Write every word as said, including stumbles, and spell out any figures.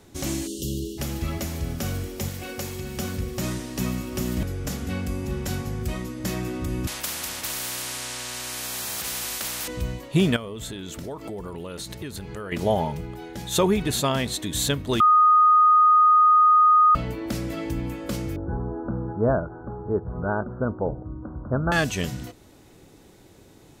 He knows his work order list isn't very long, so he decides to simply... Yes, it's that simple. Imagine